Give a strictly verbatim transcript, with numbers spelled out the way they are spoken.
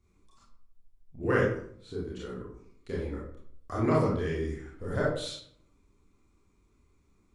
Well, said the General, getting up, another day, perhaps.